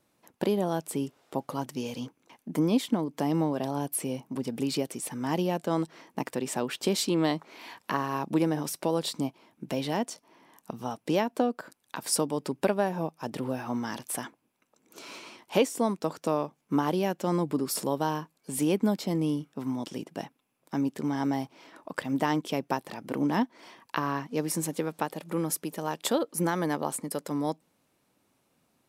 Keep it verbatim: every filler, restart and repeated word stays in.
pri relácii Poklad viery. Dnešnou témou relácie bude blížiaci sa maratón, na ktorý sa už tešíme a budeme ho spoločne bežať v piatok a v sobotu prvého a druhého marca. Heslom tohto maratónu budú slová zjednotení v modlitbe. A my tu máme okrem Danky aj Pátra Bruna. A ja by som sa teba, Páter Bruno, spýtala, čo znamená vlastne toto motto